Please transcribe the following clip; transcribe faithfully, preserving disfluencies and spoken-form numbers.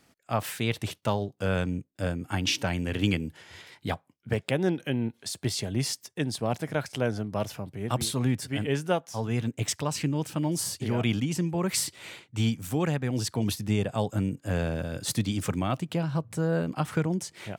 à veertigtal um, um, Einstein-ringen. Ja. Wij kennen een specialist in zwaartekrachtlenzen, Bart van Peer. Absoluut. Wie, wie is dat? Alweer een ex-klasgenoot van ons, ja. Jori Liesenborgs, die voor hij bij ons is komen studeren al een uh, studie informatica had uh, afgerond. Ja.